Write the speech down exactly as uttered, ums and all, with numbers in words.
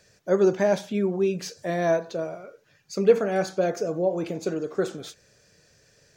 over the past few weeks at uh, some different aspects of what we consider the Christmas.